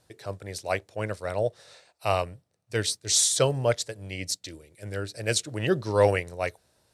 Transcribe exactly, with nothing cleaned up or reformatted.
companies like Point of Rental, um, there's there's so much that needs doing, and there's and it's when you're growing like